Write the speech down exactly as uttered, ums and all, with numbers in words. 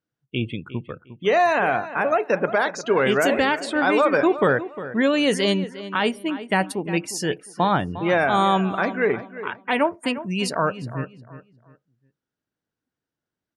Agent Cooper. Yeah, yeah, I like that. The backstory, it's right? It's a backstory of Agent Cooper. Cooper. Really is, and I think that's what makes it fun. Yeah, um, I agree. I don't think these are...